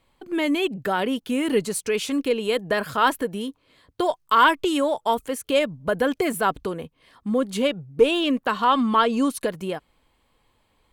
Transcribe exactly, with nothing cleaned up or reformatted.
جب میں نے گاڑی کے رجسٹریشن کے لیے درخواست دی تو آر ٹی او آفس کے بدلتے ضابطوں نے مجھے بے انتہا مایوس کر دیا۔